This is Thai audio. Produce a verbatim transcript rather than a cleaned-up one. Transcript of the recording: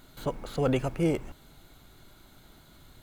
ส สวัสดีครับพี่